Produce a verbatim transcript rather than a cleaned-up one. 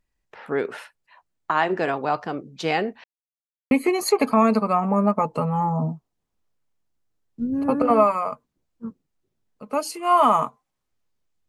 proof. I'm going to welcome Jen. 累積について考えたことあんまなかったな。ただ、私は、